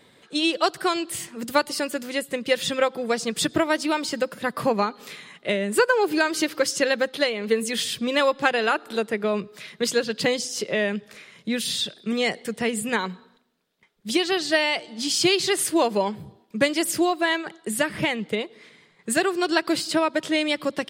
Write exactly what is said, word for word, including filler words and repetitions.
I odkąd w dwa tysiące dwudziestym pierwszym roku właśnie przyprowadziłam się do Krakowa, zadomowiłam się w kościele Betlejem, więc już minęło parę lat, dlatego myślę, że część już mnie tutaj zna. Wierzę, że dzisiejsze słowo będzie słowem zachęty, zarówno dla kościoła Betlejem jako